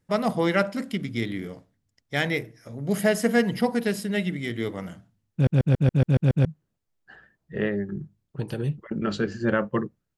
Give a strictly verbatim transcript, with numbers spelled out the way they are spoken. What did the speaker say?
bana hoyratlık gibi geliyor. Yani bu felsefenin çok ötesine gibi geliyor bana. Eh, Cuéntame. no sé si será por,